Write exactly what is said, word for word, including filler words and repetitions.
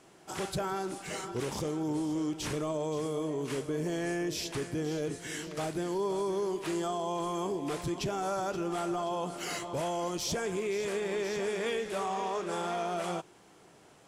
ختن رخ او چراغ بهشت دل، قد او قیامت کربلا با شهیدانه.